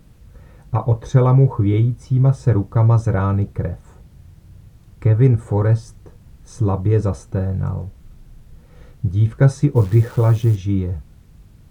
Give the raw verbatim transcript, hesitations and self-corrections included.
A otřela mu chvějícíma se rukama z rány krev. Kevin Forrest slabě zasténal. Dívka si oddychla, že žije.